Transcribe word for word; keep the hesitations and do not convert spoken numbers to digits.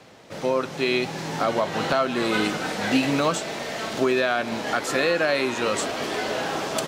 Transporte, agua potable dignos puedan acceder a ellos.